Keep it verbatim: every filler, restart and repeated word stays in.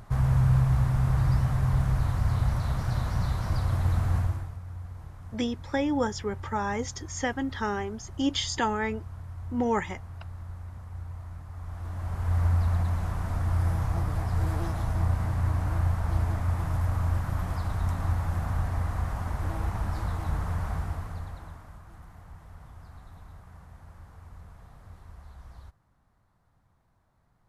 The play was reprised seven times, each starring Moorhead.